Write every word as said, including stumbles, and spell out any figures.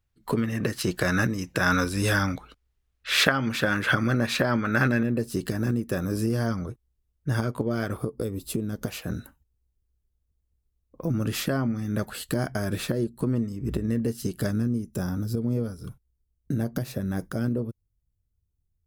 ikumi n'edakiika ana n'itaano z'eihangwe. Shaaha mushanju hamwe na shaaha munaana n'edakiika ana n'itaano z'eihangwe nihakuba hariho ebicu n'akashana. Omuri shaaha mwenda kuhika ahari shaaha ikumi n'ibiri n'edakiika ana n'itaano z'omwebazyo n'akashana kandi